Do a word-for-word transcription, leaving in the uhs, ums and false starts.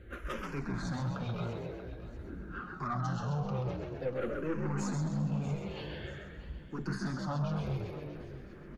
They could sing for you, but I'm just hoping they were a bit more singing with the six hundred.